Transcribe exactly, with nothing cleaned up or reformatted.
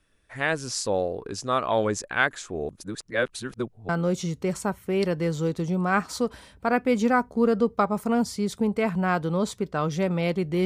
has a soul is not always actual. Na noite de terça-feira, dezoito de março, para pedir a cura do Papa Francisco internado no Hospital Gemelli desde